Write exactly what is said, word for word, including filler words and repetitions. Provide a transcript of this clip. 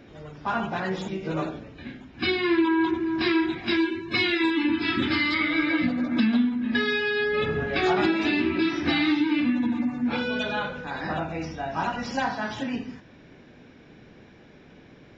Parang banshee tunog. Parang kay Slash. Parang kay Slash, actually.